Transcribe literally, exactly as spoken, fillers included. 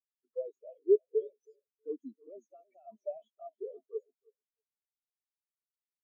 Replace that with Quest. Go to quest dot com slash upgrade for